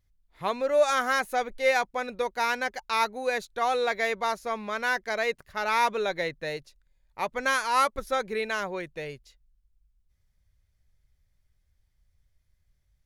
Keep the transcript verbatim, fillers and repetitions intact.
हमरो अहाँ सभकेँ अपन दोकानक आगू स्टॉल लगयबासँ मना करैत खराब लगैत अछि। अपना आपसँ घृणा होइत अछि।